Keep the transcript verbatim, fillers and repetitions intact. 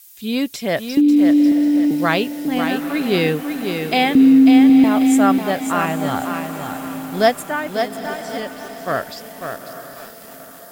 Few tips, few tips, right planner right for you, for you, and and out some that I love. I love. Let's dive Let's into tips first. First.